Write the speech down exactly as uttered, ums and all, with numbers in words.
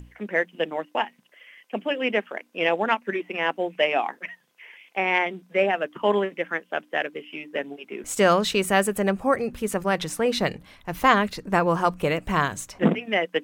compared to the Northwest. Completely different. You know, we're not producing apples, they are. And they have a totally different subset of issues than we do. Still, she says it's an important piece of legislation, a fact that will help get it passed. The thing that the